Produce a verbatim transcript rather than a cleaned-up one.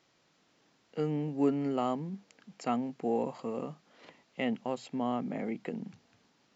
Ng Woon Lam Zhang Bohe and Osman Merican